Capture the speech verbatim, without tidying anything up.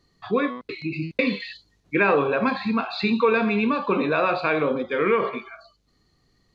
jueves dieciséis grados la máxima, cinco la mínima con heladas agrometeorológicas.